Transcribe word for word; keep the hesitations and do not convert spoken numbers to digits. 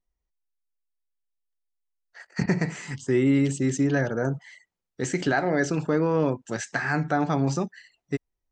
Sí, sí, sí, la verdad. Es que claro, es un juego pues tan, tan famoso.